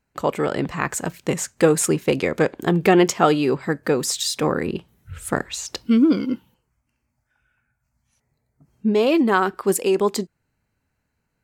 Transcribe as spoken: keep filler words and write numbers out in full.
cultural impacts of this ghostly figure, but I'm going to tell you her ghost story first. Mm-hmm. Mae Nak was able to